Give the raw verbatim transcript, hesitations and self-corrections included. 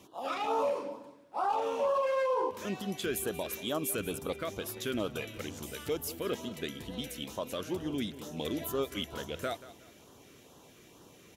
În timp ce Sebastian se dezbrăca pe scenă de prejudecăți, fără pic de inhibiții în fața juriului, Măruță îi pregătea